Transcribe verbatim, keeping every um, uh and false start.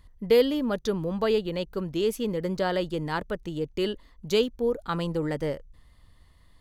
டெல்லி மற்றும் மும்பையை இணைக்கும் தேசிய நெடுஞ்சாலை எண் நாற்பத்தி எட்டில் ஜெய்ப்பூர் அமைந்துள்ளது.